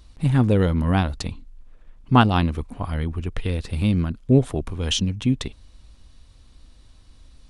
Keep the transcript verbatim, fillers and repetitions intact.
They have their own morality. My line of inquiry would appear to him an awful perversion of duty.